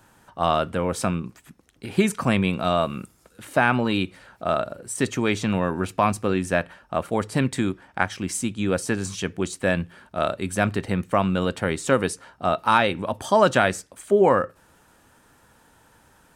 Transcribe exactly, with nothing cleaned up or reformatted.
Uh, there were some, he's claiming um, family uh, situation or responsibilities that uh, forced him to actually seek U S citizenship, which then uh, exempted him from military service. Uh, I apologize for